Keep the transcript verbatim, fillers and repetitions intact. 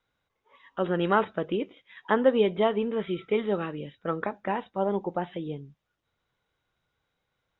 Els animals petits han de viatjar dins de cistells o gàbies, però en cap cas poden ocupar seient.